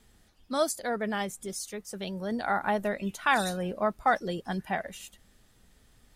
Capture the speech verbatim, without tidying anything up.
Most urbanised districts of England are either entirely or partly unparished.